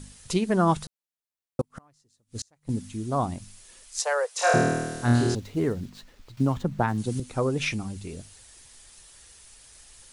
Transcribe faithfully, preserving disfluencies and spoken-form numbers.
But even after the crisis of the second of July, Tsereteli and his adherents did not abandon the coalition idea.